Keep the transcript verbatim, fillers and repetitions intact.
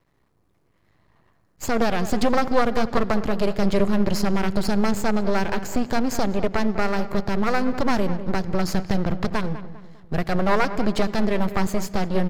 Saudara, sejumlah keluarga korban tragedi Kanjuruhan bersama ratusan massa menggelar aksi Kamisan di depan Balai Kota Malang kemarin empat belas September petang. Mereka menolak kebijakan renovasi Stadion